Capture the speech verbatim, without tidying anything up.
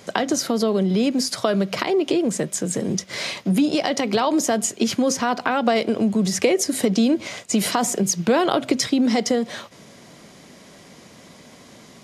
Altersvorsorge und Lebensträume keine Gegensätze sind. Wie Ihr alter Glaubenssatz, ich muss hart arbeiten, um gutes Geld zu verdienen, Sie fast ins Burnout getrieben hätte